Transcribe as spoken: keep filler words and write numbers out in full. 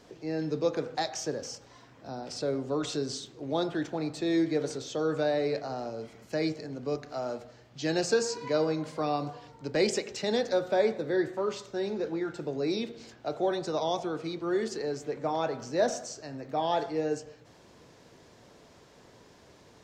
in the book of Exodus. Uh, so verses one through twenty-two give us a survey of faith in the book of Genesis, going from the basic tenet of faith, the very first thing that we are to believe, according to the author of Hebrews, is that God exists and that God is